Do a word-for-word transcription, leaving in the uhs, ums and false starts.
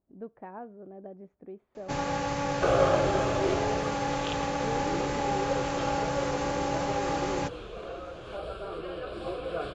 do caso, né, da destruição.